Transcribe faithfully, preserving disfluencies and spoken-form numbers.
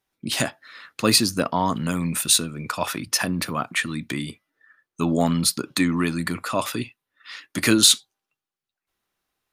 Yeah, places that aren't known for serving coffee tend to actually be the ones that do really good coffee because